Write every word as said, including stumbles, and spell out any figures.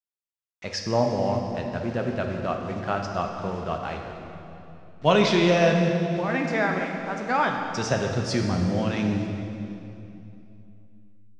Explore more at w w w dot ringcast dot co dot i e. Morning, Shuyan. Morning, Jeremy. How's it going? Just had to consume my morning